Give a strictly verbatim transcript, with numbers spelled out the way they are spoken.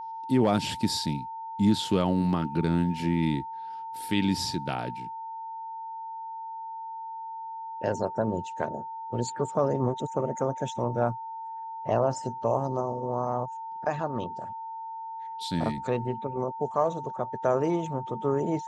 Eu acho que sim. Isso é uma grande felicidade. Exatamente, cara. Por isso que eu falei muito sobre aquela questão da. Ela se torna uma ferramenta. Sim. Acredito muito por causa do capitalismo, tudo isso.